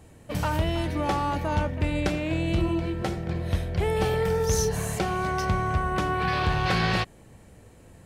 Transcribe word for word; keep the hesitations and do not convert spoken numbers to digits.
I'd rather be